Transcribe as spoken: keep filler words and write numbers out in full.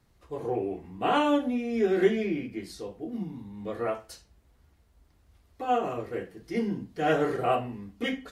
Romani regis ob umbrat, paret dinteram pictum